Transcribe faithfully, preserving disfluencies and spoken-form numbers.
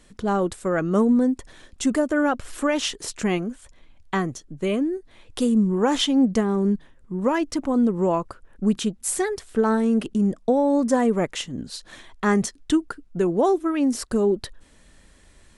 cloud for a moment to gather up fresh strength, and then came rushing down right upon the rock, which it sent flying in all directions, and took the wolverine's coat